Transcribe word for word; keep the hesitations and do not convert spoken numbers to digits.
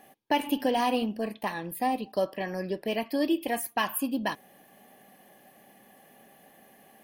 Particolare importanza ricoprono gli operatori tra spazi di banda.